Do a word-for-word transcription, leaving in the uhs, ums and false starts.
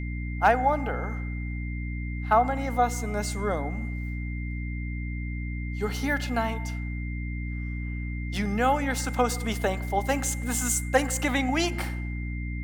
I wonder how many of us in this room, you're here tonight, you know you're supposed to be thankful. Thanks, this is Thanksgiving week.